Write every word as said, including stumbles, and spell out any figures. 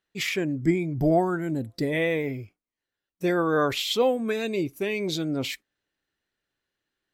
nation being born in a day. There are so many things in the